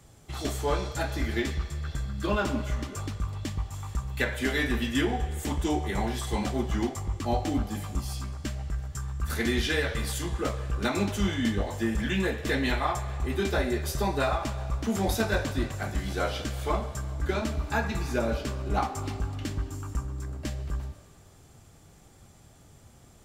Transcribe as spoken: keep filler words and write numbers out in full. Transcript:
microphone intégré dans la monture. Capturer des vidéos, photos et enregistrements audio en haute définition. Très légère et souple, la monture des lunettes caméra est de taille standard, pouvant s'adapter à des visages fins comme à des visages larges.